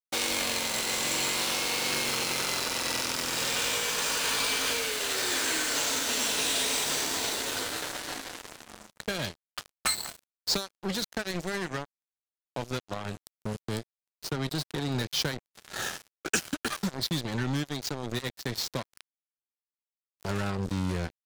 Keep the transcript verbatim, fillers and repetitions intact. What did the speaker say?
Okay, so we're just cutting very rough of that line. Okay, so we're just getting that shape. Excuse me, and removing some of the excess stock around the uh,